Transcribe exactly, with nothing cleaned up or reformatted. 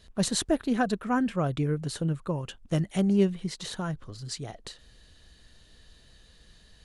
I suspect he had a grander idea of the Son of God than any of his disciples as yet.